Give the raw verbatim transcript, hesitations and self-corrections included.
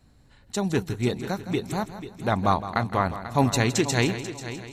trong việc thực hiện các biện pháp đảm bảo an toàn phòng cháy chữa cháy.